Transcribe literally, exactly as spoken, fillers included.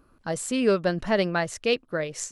I see you have been petting my scapegrace.